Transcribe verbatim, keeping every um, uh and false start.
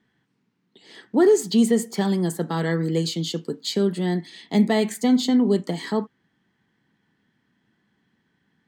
What is Jesus telling us about our relationship with children, and by extension with the help